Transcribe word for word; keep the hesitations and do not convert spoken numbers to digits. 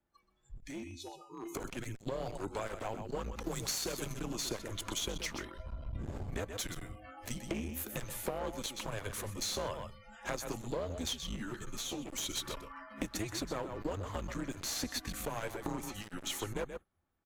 Days on Earth are getting longer by about one point seven milliseconds per century. Neptune, the eighth and farthest planet from the Sun, has the longest year in the solar system. It takes about one hundred sixty-five Earth years for Neptune